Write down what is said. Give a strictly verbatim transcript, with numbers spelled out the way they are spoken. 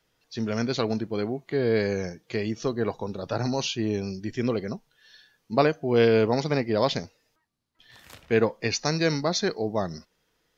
Simplemente es algún tipo de bug que, que hizo que los contratáramos sin, diciéndole que no. Vale, pues vamos a tener que ir a base. Pero, ¿están ya en base o van?